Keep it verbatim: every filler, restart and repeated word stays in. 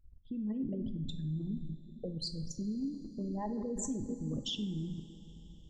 He might make him Terminal, or Socinian, or Latter-day Saint for what she knew.